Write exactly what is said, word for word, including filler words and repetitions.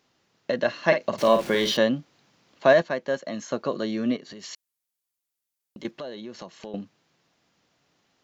At the height of the operation, firefighters encircled the units with and deployed the use of foam.